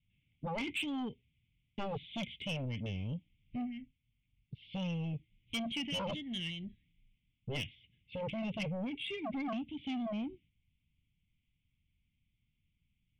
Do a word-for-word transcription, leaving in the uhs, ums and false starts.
Rachel is sixteen right now. Mm-hmm. So... In two thousand nine. Yes. So I'm trying to think, would she have grown up the same name?